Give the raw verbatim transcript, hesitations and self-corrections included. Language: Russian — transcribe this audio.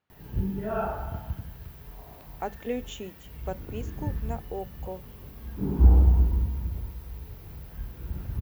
отключить подписку на окко